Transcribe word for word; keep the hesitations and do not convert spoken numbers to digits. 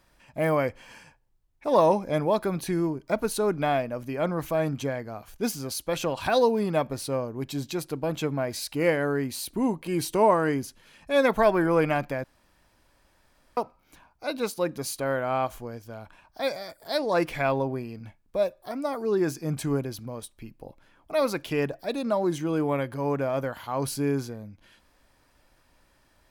Anyway, hello and welcome to episode nine of the Unrefined Jagoff. This is a special Halloween episode, which is just a bunch of my scary, spooky stories, and they're probably really not that. Well, I'd just like to start off with, uh, I, I, I like Halloween, but I'm not really as into it as most people. When I was a kid, I didn't always really want to go to other houses and